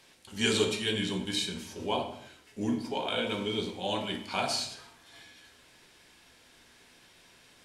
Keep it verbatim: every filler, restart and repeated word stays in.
Wir sortieren die so ein bisschen vor und vor allem, damit es ordentlich passt,